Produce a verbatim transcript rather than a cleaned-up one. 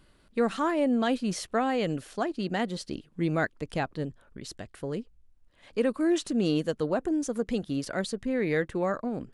"Your high and mighty, spry and flighty Majesty," remarked the captain respectfully, "it occurs to me that the weapons of the Pinkies are superior to our own.